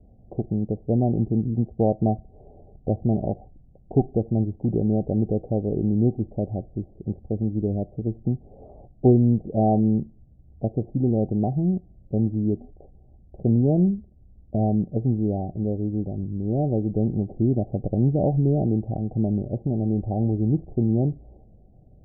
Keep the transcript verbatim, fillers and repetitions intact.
gucken, dass wenn man intensiven Sport macht, dass man auch guckt, dass man sich gut ernährt, damit der Körper eben die Möglichkeit hat, sich entsprechend wieder herzurichten. Und ähm, was ja viele Leute machen, wenn sie jetzt trainieren, ähm, essen sie ja in der Regel dann mehr, weil sie denken, okay, da verbrennen sie auch mehr, an den Tagen kann man mehr essen und an den Tagen, wo sie nicht trainieren,